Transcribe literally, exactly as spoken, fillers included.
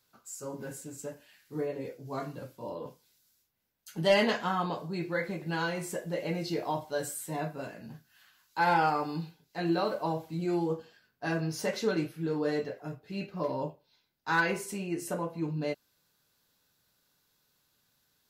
So this is really wonderful. Then um, we recognize the energy of the seven. Um, a lot of you um, sexually fluid uh, people, I see some of you men